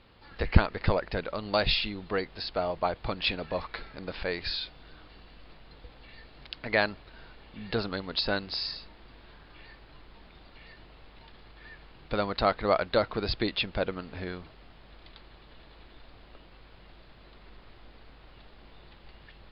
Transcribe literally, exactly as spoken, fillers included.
they can't be collected unless you break the spell by punching a book in the face. Again, doesn't make much sense. But then we're talking about a duck with a speech impediment who